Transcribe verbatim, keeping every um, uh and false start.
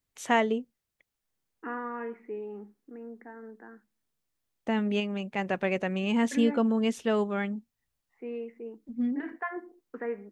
Sally Ay, sí, me encanta. también me encanta porque también es Pero así no es- como un slow burn. sí, sí. Ujú. No es tan, o sea,